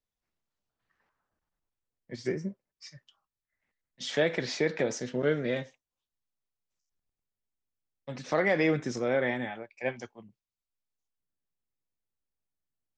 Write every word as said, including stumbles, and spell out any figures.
مش ديزني. مش فاكر الشركة بس مش مهم يعني. كنت بتتفرجي على ايه وانت صغيرة يعني على الكلام ده كله؟